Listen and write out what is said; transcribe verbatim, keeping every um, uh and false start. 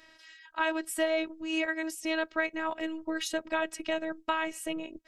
I would say we are going to stand up right now and worship God together by singing.